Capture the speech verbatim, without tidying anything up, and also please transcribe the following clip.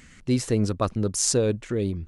These things are but an absurd dream.